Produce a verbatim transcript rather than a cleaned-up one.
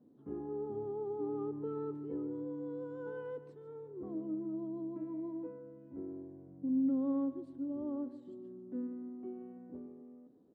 Hope of your tomorrow, when all is lost.